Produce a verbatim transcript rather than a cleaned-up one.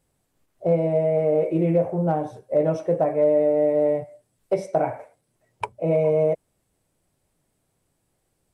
irire junaz erosketak estrak